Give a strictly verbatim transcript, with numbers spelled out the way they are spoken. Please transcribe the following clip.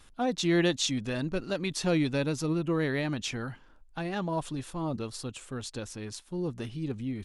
I jeered at you then, but let me tell you that as a literary amateur, I am awfully fond of such first essays, full of the heat of youth.